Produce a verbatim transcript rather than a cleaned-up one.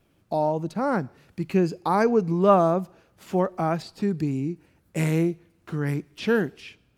all the time, because I would love for us to be a great church.